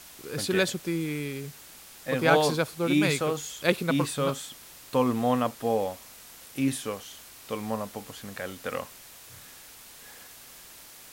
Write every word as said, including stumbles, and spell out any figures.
Εσύ okay. λες ότι, ότι άξιζε αυτό το remake. Ίσως, Έχει να ίσως προ... τολμώ να πω, ίσως τολμώ να πω πως είναι καλύτερο.